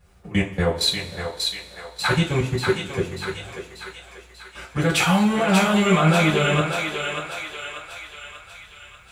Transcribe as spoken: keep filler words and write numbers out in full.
우리 배웠어요. 자기 중심, 자기 중심, 자기 중심, 자기 중심. 우리가 정말 하나님을 만나기 전에는